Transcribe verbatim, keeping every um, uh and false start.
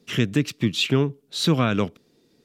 décret d'expulsion sera alors